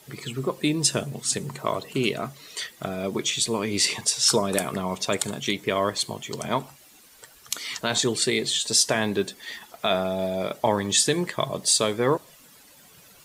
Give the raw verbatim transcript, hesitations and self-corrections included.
because we've got the internal SIM card here, uh, which is a lot easier to slide out now I've taken that G P R S module out. And as you'll see, it's just a standard uh, orange SIM card. So there are